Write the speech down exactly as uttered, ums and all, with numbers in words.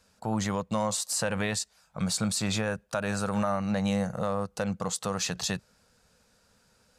takovou životnost, servis a myslím si, že tady zrovna není ten prostor šetřit.